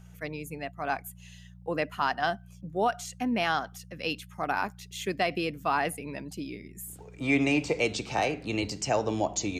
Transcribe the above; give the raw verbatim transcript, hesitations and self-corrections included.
friend using their products or their partner, what amount of each product should they be advising them to use? You need to educate. You need to tell them what to